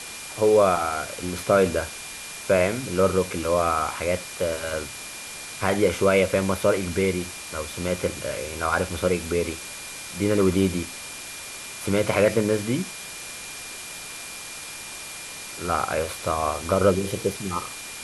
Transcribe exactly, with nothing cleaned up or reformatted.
هو الستايل ده، فاهم؟ اللي هو الروك، اللي هو حاجات آه، هادية شوية، فاهم؟ مسار إجباري، لو سمعت ال- يعني لو عارف مسار إجباري، دينا الوديدي، سمعت حاجات للناس دي؟ لا يا اسطى، جرب يا اسطى تسمع.